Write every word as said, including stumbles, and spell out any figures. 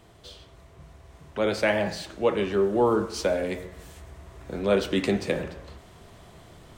Let us ask, what does your word say? And let us be content.